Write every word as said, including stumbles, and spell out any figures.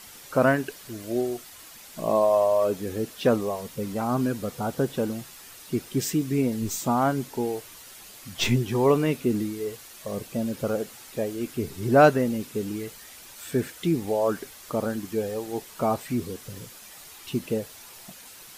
Current वो आ, जो है चल रहा होता है। यहाँ मैं बताता चलूँ कि किसी भी इंसान को झंझोड़ने के लिए और कहने तरह चाहिए कि हिला देने के लिए पचास वोल्ट करंट जो है वो काफ़ी होता है, ठीक है।